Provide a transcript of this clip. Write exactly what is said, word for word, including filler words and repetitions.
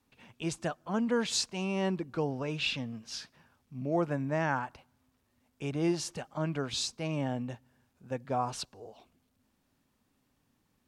is to understand Galatians. More than that, it is to understand the gospel.